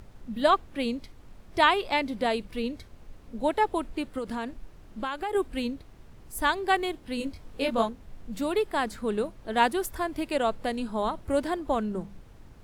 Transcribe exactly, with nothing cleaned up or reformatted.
Block print, tie and dye print, gotapatti প্রধান, Bagru print, Sanganer print এবং জরি কাজ হল রাজস্থান থেকে রপ্তানি হওয়া প্রধান পণ্য।